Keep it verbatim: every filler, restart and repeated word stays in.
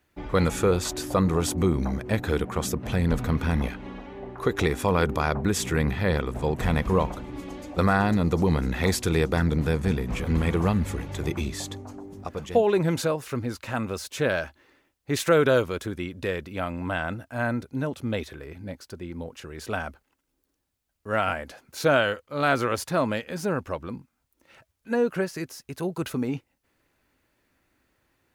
when the first thunderous boom echoed across the plain of Campania, quickly followed by a blistering hail of volcanic rock. The man and the woman hastily abandoned their village and made a run for it to the east. Hauling himself from his canvas chair, he strode over to the dead young man and knelt mately next to the mortuary slab. "Right. So, Lazarus, tell me, is there a problem?" "No, Chris, it's it's all good for me."